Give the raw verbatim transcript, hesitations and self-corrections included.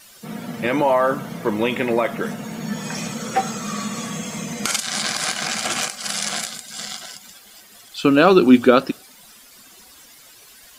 M R from Lincoln Electric. So now that we've got the